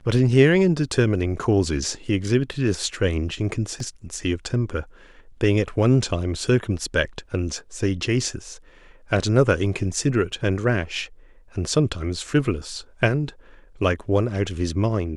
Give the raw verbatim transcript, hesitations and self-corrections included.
But in hearing and determining causes he exhibited a strange inconsistency of temper, being at one time circumspect and sagacious, at another inconsiderate and rash, and sometimes frivolous, and, like one out of his mind,